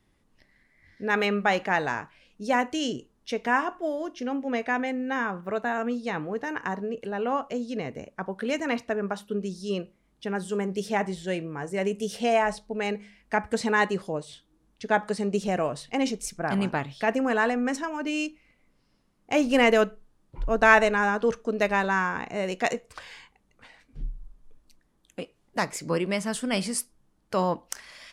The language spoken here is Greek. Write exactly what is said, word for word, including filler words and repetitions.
να μην πάει καλά. Γιατί και κάπου, κοινό που με έκαμε να βρω τα μύγια μου, ήταν αρνη... λαλό, ε, γίνεται. Αποκλείεται να έρθαμε μπας στον τη γη και να ζούμε τυχαία τη ζωή μας. Δηλαδή, τυχαία, ας πούμε, κάποιος είναι άτυχος και κάποιος είναι τυχερός. Δεν έχει έτσι πράγμα. Κάτι μου έλαλε μέσα μου ότι έγινε ο, ο τάδε να τουρκούνται καλά. Δηλαδή, κα... Εντάξει, μπορεί μέσα σου να έχεις το...